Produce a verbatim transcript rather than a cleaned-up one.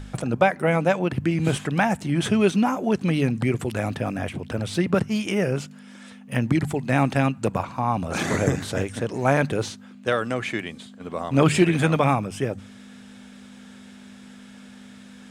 In the background, that would be Mister Matthews, who is not with me in beautiful downtown Nashville, Tennessee, but he is in beautiful downtown the Bahamas, for heaven's sakes, Atlantis. There are no shootings in the Bahamas. No shootings in the Bahamas, yeah.